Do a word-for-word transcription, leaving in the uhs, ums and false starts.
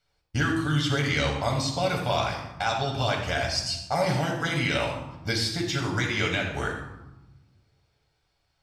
Hear Cruise Radio on Spotify, Apple Podcasts, iHeartRadio, the Stitcher Radio Network,